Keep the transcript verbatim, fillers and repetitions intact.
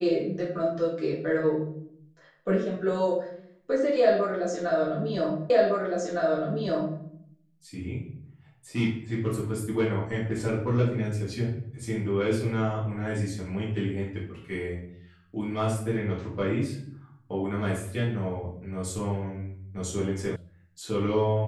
eh, de pronto que, pero, por ejemplo, pues sería algo relacionado a lo mío, algo relacionado a lo mío. Sí, sí, sí, por supuesto. Y bueno, empezar por la financiación, sin duda es una, una decisión muy inteligente porque un máster en otro país o una maestría no, no son, no suelen ser. Solo